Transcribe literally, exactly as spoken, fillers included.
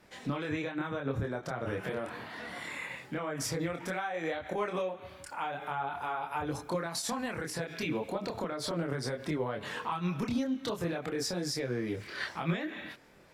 No le diga nada a los de la tarde, pero... No, el Señor trae de acuerdo a, a, a, a los corazones receptivos. ¿Cuántos corazones receptivos hay? Hambrientos de la presencia de Dios. Amén.